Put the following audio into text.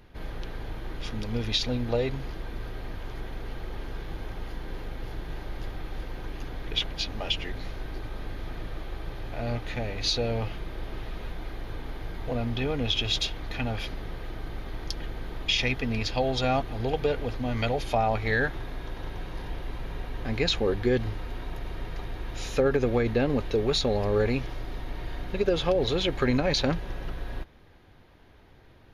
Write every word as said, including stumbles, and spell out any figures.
from the movie Sling Blade. Guess we get some mustard. Okay, so what I'm doing is just kind of shaping these holes out a little bit with my metal file here. I guess we're a good third of the way done with the whistle already. Look at those holes. Those are pretty nice, huh?